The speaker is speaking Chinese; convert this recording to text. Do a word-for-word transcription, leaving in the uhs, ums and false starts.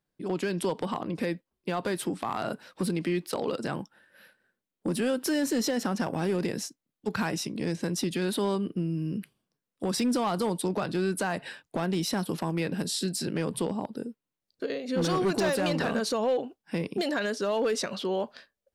我觉得你做得不好，你可以你要被处罚了，或者你必须走了这样。我觉得这件事现在想起来我还有点不开心，有点生气，觉得说嗯，我心中啊这种主管就是在管理下属方面很失职，没有做好的。对，有时候会在面谈的时候面谈的时候会想说